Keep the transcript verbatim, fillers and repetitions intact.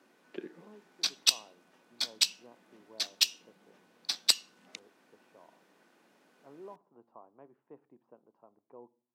There you go. A lot of the time, maybe fifty percent of the time, the goal